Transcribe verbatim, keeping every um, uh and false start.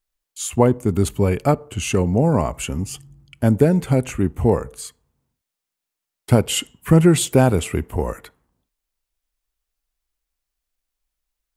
Swipe the display up to show more options, and then touch Reports. Touch Printer Status Report.